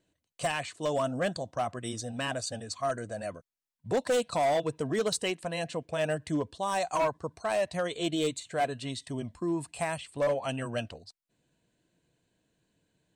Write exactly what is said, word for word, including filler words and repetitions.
Cash flow on rental properties in Madison is harder than ever. Book a call with the Real Estate Financial Planner to apply our proprietary eighty-eight strategies to improve cash flow on your rentals.